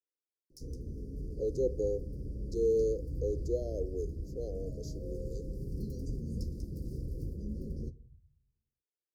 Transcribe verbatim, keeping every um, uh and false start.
Ọjọ́bọ̀ jẹ́ ọjọ́ ààwẹ̀ fún àwọn Mùsùlùmí.